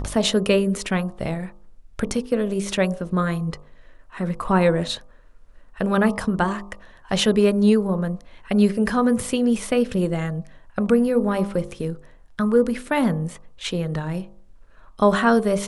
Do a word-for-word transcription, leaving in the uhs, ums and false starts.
But I shall gain strength there, particularly strength of mind. I require it. And when I come back, I shall be a new woman, and you can come and see me safely then, and bring your wife with you, and we'll be friends, she and I. Oh, how this